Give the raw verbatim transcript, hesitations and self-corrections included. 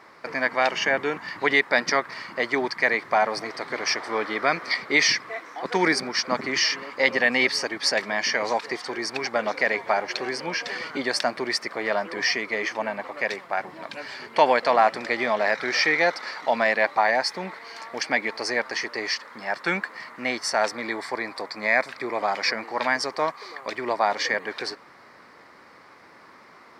Városerdőn, vagy éppen csak egy jót kerékpározni itt a Körösök völgyében, és a turizmusnak is egyre népszerűbb szegmense az aktív turizmus, benne a kerékpáros turizmus, így aztán turisztikai jelentősége is van ennek a kerékpárútnak. Tavaly találtunk egy olyan lehetőséget, amelyre pályáztunk, most megjött az értesítést, nyertünk, négyszáz millió forintot nyert Gyulaváros önkormányzata a Gyula Városerdő között.